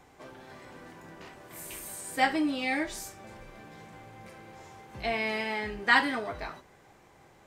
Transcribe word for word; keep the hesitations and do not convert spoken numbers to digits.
seven years, and that didn't work out.